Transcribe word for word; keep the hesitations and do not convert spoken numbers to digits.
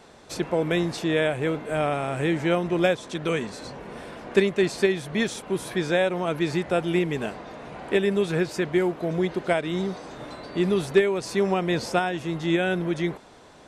Principalmente a região do Leste dois. trinta e seis bispos fizeram a visita ad limina. Ele nos recebeu com muito carinho e nos deu assim uma mensagem de ânimo, de